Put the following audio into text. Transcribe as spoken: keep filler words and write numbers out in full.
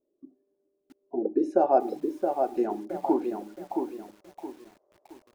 En Bessarabie, Bessarabie et en Bucovine, en Bucovine, en Bucovine.